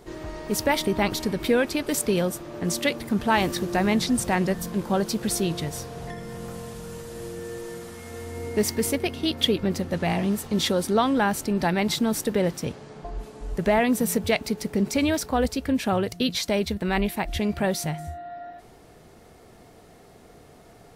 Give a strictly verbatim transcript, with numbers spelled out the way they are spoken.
especially thanks to the purity of the steels and strict compliance with dimension standards and quality procedures. The specific heat treatment of the bearings ensures long-lasting dimensional stability. The bearings are subjected to continuous quality control at each stage of the manufacturing process.